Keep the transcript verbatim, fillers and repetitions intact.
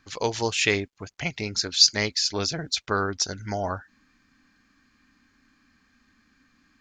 of oval shape with paintings of snakes, lizards, birds, and more.